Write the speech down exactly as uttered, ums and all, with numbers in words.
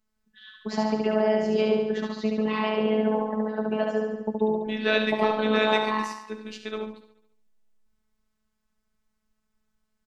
وسط الجواز يجب شخصية الحالية ومن في هذا الموضوع. مين اللي قال لك مين اللي قال لك إن الستات مش كده برضه؟